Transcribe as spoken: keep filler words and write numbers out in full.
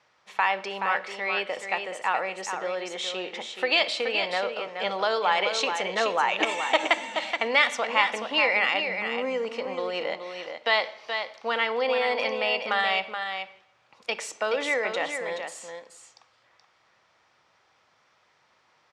five D Mark three that's got this outrageous ability to shoot. Forget shooting in, no, in low light, it shoots in no light. And that's what happened here, and I really couldn't believe it. But when I went in and made my exposure adjustments,